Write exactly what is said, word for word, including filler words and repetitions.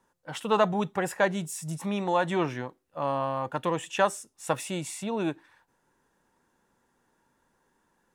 Что тогда будет происходить с детьми и молодежью, которую сейчас со всей силы